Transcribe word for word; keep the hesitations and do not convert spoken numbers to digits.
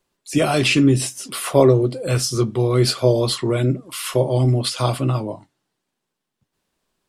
The alchemists followed as the boy's horse ran for almost half an hour.